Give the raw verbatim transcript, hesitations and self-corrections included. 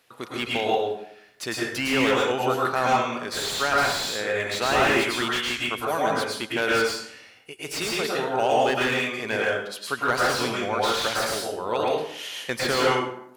with people to deal and overcome stress and anxiety to reach peak performance, because it seems like we're all living in a progressively more stressful world. And so